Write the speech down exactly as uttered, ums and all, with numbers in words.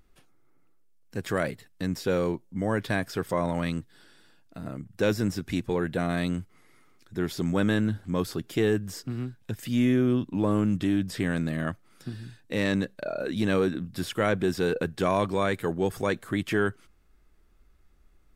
That's right. And so more attacks are following. Um, dozens of people are dying. There's some women, mostly kids, mm-hmm. a few lone dudes here and there. Mm-hmm. And, uh, you know, described as a, a dog-like or wolf-like creature.